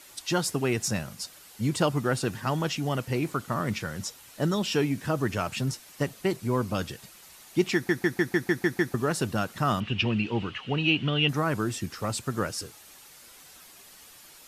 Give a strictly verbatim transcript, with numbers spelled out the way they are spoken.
It's just the way it sounds. You tell Progressive how much you want to pay for car insurance, and they'll show you coverage options that fit your budget. Get your Progressive dot com to join the over twenty-eight million drivers who trust Progressive.